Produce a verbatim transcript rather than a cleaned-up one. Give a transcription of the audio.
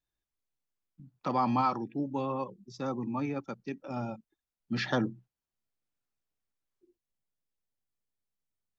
طبعا مع الرطوبة بسبب المية فبتبقى مش حلو.